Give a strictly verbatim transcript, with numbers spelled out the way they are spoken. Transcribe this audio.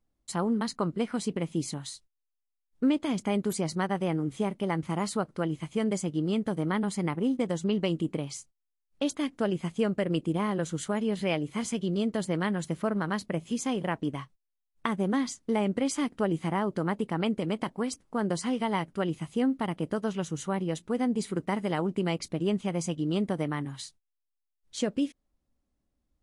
aún más complejos y precisos. Meta está entusiasmada de anunciar que lanzará su actualización de seguimiento de manos en abril de dos mil veintitrés. Esta actualización permitirá a los usuarios realizar seguimientos de manos de forma más precisa y rápida. Además, la empresa actualizará automáticamente MetaQuest cuando salga la actualización para que todos los usuarios puedan disfrutar de la última experiencia de seguimiento de manos. Shopify